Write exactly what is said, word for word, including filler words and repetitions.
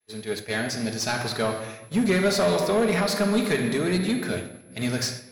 to his parents, and the disciples go, "You gave us all authority. How come we couldn't do it and you could?" And he looks,